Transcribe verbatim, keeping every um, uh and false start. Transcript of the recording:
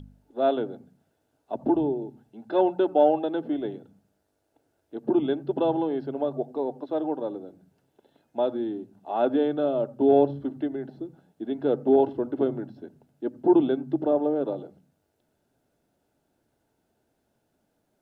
రాలేదండి. అప్పుడు ఇంకా ఉంటే బాగుండనే ఫీల్ అయ్యారు. ఎప్పుడు లెంత్ ప్రాబ్లం ఈ సినిమాకి ఒక్క ఒక్కసారి కూడా రాలేదండి. మాది ఆది అయినా టూ అవర్స్ ఫిఫ్టీ మినిట్స్, ఇది ఇంకా టూ అవర్స్ ట్వంటీ ఫైవ్ మినిట్సే. ఎప్పుడు లెంత్ ప్రాబ్లమే రాలేదు.